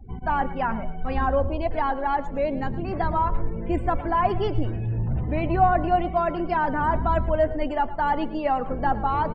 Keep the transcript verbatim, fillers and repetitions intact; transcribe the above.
गिरफ्तार किया है। वहीं आरोपी ने प्रयागराज में नकली दवा की सप्लाई की थी। वीडियो ऑडियो रिकॉर्डिंग के आधार पर पुलिस ने गिरफ्तारी की है और खुलदाबाद